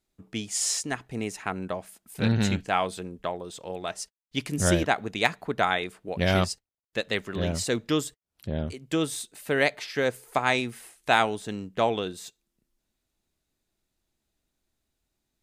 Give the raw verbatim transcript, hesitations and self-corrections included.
be snapping his hand off for mm-hmm. two thousand dollars or less. You can see right. that with the Aquadive watches yeah. that they've released. Yeah. So does yeah. it does for extra five thousand dollars